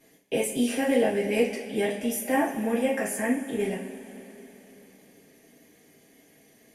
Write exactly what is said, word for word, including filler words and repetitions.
Es hija de la vedette y artista Moria Kazan y de la